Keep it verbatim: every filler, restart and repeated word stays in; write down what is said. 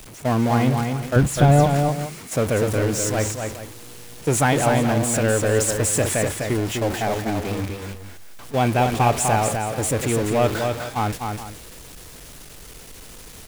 form line art style. So there, there's like, like design elements that are very specific to Chilkat weaving. One that pops out is if you look on, on